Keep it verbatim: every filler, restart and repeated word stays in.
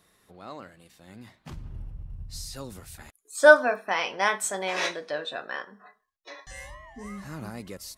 well or anything. Silverfang. Silverfang, that's the name of the dojo man. How'd I get